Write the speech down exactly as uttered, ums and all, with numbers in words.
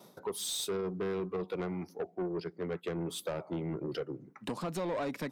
jako byl, byl trnem v oku, řekněme, těm státním úřadům. Dochádzalo aj k